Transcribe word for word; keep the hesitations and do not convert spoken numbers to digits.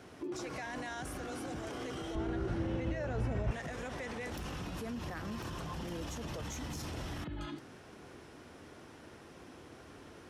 Čeká nás rozhovor Tipton, videorozhovor na Evropě dva. Idem tam niečo točiť.